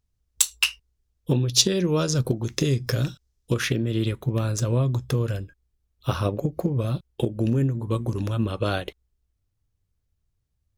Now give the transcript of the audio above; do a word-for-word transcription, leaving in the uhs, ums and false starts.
Omuceeri waaza kuguteeka oshemereire kubanza waagutoorana ahabw'okuba ogumwe niguba gurimu amabaare.